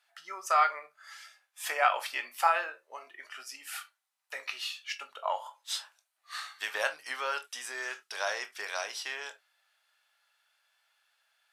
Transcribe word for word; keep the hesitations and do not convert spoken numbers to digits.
Bio sagen. Fair auf jeden Fall und inklusiv, denke ich, stimmt auch. Wir werden über diese drei Bereiche